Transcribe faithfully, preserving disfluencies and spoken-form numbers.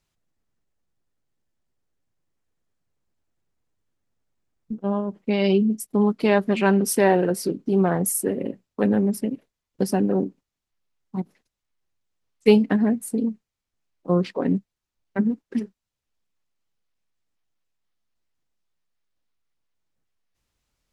Ok, es como que aferrándose a las últimas, eh, bueno, no sé, o sea, lo, sí, ajá, sí, o bueno, ajá.